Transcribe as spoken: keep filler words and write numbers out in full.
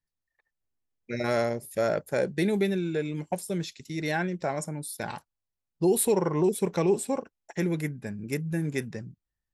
ف- ف- فبيني وبين ال- المحافظة مش كتير يعني، بتاع مثلا نص ساعة. الأقصر الأقصر كالأقصر حلوة جدا جدا جدا.